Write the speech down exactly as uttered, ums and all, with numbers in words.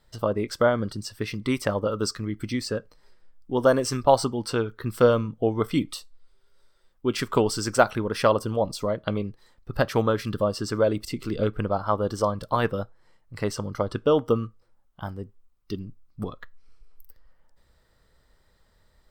specify the experiment in sufficient detail that others can reproduce it, well then it's impossible to confirm or refute. Which of course is exactly what a charlatan wants, right? I mean, perpetual motion devices are rarely particularly open about how they're designed either, in case someone tried to build them and they didn't work.